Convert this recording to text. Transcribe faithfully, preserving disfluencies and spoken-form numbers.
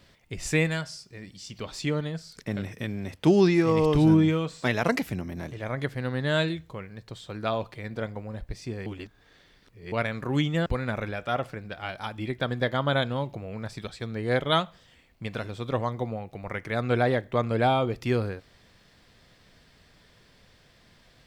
escenas eh, y situaciones. En, en estudios. En estudios. En... El arranque es fenomenal. El arranque es fenomenal, con estos soldados que entran como una especie de bullet. Eh, lugar en ruina, ponen a relatar frente a, a, directamente a cámara, ¿no? Como una situación de guerra, mientras los otros van como, como recreándola y actuándola, vestidos de...